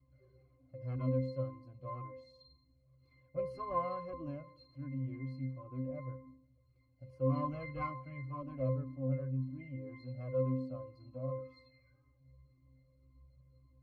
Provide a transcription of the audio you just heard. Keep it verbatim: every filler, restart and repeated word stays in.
and had other sons and daughters. When Salah had lived thirty years, he fathered Eber. And Salah lived after he fathered Eber four hundred and three years, and had other sons and daughters.